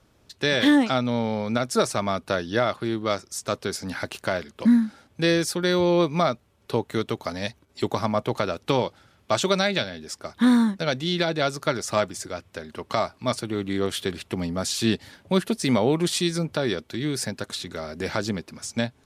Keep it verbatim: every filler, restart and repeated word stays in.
で、はい、あの夏はサマータイヤ、冬はスタッドレスに履き替えると、うん、でそれをまあ東京とかね横浜とかだと場所がないじゃないですか、はい、だからディーラーで預かるサービスがあったりとか、まあ、それを利用している人もいますし、もう一つ今オールシーズンタイヤという選択肢が出始めてますね。